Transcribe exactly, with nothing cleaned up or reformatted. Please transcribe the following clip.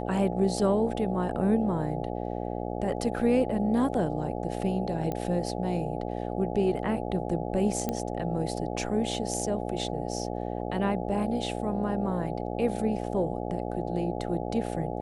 I had resolved in my own mind that to create another like the fiend I had first made would be an act of the basest and most atrocious selfishness, and I banished from my mind every thought that could lead to a different